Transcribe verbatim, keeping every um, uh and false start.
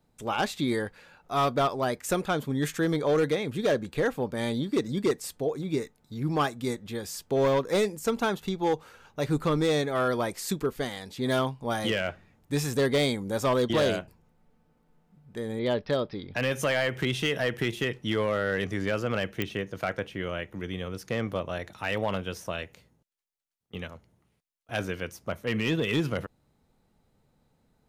last year uh, about like sometimes when you're streaming older games, you got to be careful, man. You get you get spoiled. You get you might get just spoiled, and sometimes people like who come in are like super fans. You know, like yeah, this is their game. That's all they played. Yeah. Then they got to tell it to you. And it's like I appreciate I appreciate your enthusiasm, and I appreciate the fact that you like really know this game. But like I want to just like, you know, as if it's my. I mean, it is my.